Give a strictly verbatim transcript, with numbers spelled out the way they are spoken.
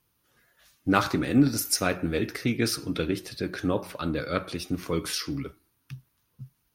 Nach dem Ende des Zweiten Weltkrieges unterrichtete Knopf an der örtlichen Volksschule.